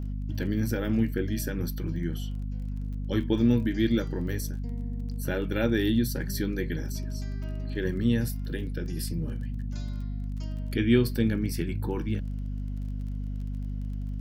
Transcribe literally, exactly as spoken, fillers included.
y también hará muy feliz a nuestro Dios. Hoy podemos vivir la promesa: saldrá de ellos acción de gracias. Jeremías treinta diecinueve. Que Dios tenga misericordia